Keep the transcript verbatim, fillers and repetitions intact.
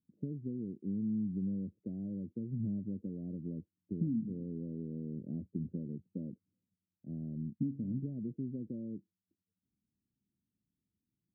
because they were in Vanilla Sky, like doesn't have like a lot of like directorial hmm. or acting credits, but um, okay. yeah, this is like a